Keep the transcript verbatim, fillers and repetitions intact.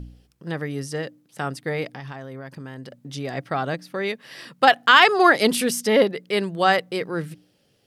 Never used it. Sounds great. I highly recommend G I products for you. But I'm more interested in what it re-